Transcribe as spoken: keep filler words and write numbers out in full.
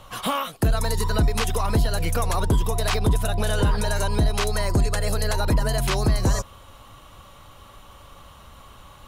हाँ करा मैंने जितना भी मुझको हमेशा लगी कम, अब तुझको क्या लगे मुझे फर्क, मेरा लान मेरा गन मेरे मुंह में, गोली बारी होने लगा बेटा मेरे फ्लो में।